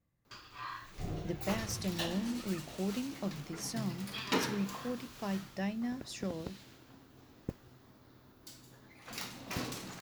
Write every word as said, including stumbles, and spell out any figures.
The best known recording of this song is recorded by Dinah Shore.